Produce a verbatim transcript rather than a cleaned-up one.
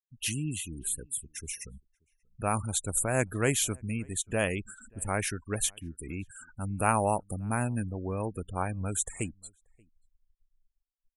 Jesu, said Sir Tristram, thou hast a fair grace of me this day that I should rescue thee, and thou art the man in the world that I most hate.